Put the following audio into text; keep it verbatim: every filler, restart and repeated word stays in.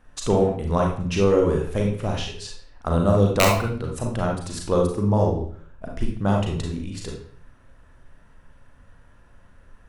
Storm enlightened Jura with faint flashes, and another darkened and sometimes disclosed the Mole, a peaked mountain to the eastward.